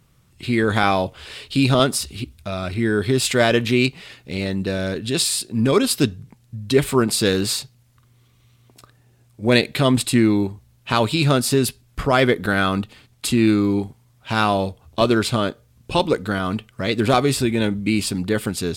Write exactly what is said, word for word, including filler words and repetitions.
hear how he hunts, uh, hear his strategy, and uh, just notice the differences when it comes to how he hunts his private ground to how others hunt public ground, right? There's obviously going to be some differences.